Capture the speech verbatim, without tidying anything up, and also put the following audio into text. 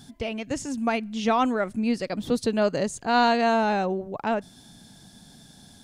Dang it, this is my genre of music. I'm supposed to know this. Uh, uh, uh